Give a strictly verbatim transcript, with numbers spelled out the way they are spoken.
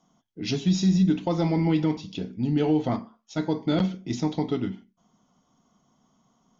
Je suis saisi de trois amendements identiques, numéros vingt, cinquante-neuf et cent trente-deux.